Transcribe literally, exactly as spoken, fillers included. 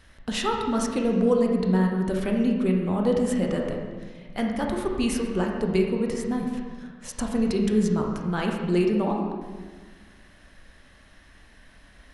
A short, muscular, bow-legged man with a friendly grin nodded his head at them and cut off a piece of black tobacco with his knife, stuffing it into his mouth, knife, blade and all.